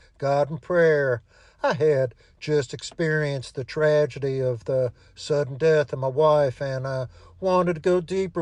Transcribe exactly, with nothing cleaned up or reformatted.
God in prayer. I had just experienced the tragedy of the sudden death of my wife, and I wanted to go deeper